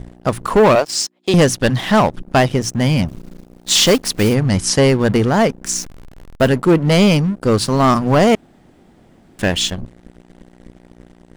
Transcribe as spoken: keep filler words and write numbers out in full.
Of course, he has been helped by his name. Shakespeare may say what he likes, but a good name goes a long way. Fashion.